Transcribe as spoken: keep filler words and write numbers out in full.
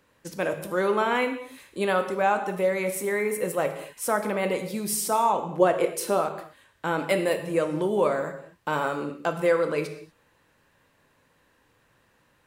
It's been a through line, you know, throughout the various series is like, Sark and Amanda, you saw what it took um, and the, the allure um, of their relationship.